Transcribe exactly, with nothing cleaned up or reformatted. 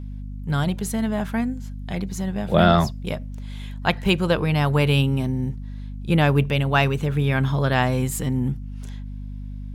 ninety percent of our friends, eighty percent of our friends. Wow. Yeah. Like people that were in our wedding and, you know, we'd been away with every year on holidays and